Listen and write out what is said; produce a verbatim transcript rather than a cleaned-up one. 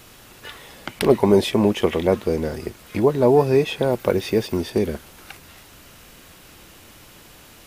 No me convenció mucho el relato de nadie. Igual la voz de ella parecía sincera.